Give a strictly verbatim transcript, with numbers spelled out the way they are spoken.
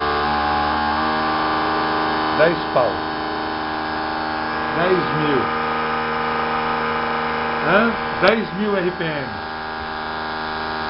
Dez pau. Dez mil. Hã? Dez mil R P M.